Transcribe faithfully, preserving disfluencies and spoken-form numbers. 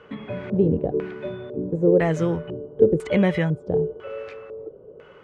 Weniger. So oder so, du bist immer für uns da.